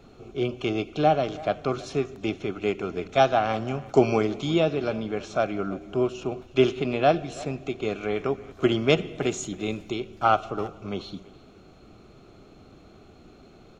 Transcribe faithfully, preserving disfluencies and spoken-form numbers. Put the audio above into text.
en que declara el catorce de febrero de cada año como el día del aniversario luctuoso del general Vicente Guerrero, primer presidente afro-mexicano.